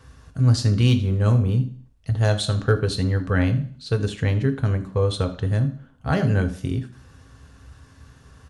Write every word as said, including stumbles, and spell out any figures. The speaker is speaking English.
"Unless indeed you know me, and have some purpose in your brain," said the stranger, coming close up to him. "I am no thief."